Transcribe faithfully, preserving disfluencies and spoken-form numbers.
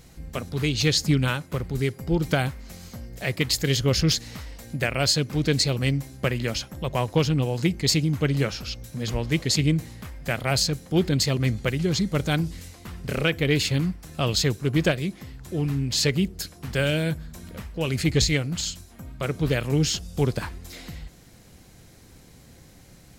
per poder gestionar, per poder portar aquests tres gossos de raça potencialment perillosa, la qual cosa no vol dir que siguin perillosos, només vol dir que siguin de raça potencialment perillosa i, per tant, requereixen al seu propietari un seguit de qualificacions per poder-los portar.